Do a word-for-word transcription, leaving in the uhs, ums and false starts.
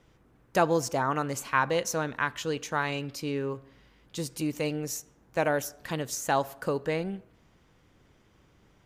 doubles down on this habit. So I'm actually trying to just do things that are kind of self-coping